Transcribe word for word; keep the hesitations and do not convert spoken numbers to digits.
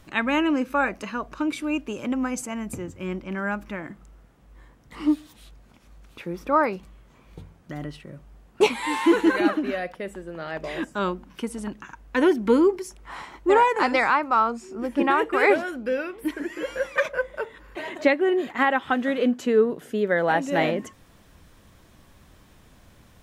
I randomly fart to help punctuate the end of my sentences and interrupt her. True story. That is true. You got the uh, kisses in the eyeballs. Oh, kisses in... Are those boobs? What are those? Are their eyeballs looking awkward? Are those boobs? Jacqueline had one hundred two fever last night.